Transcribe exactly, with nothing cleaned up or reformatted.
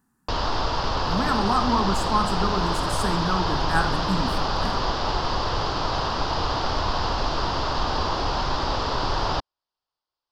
And we have a lot more responsibilities to say no than Adam and Eve.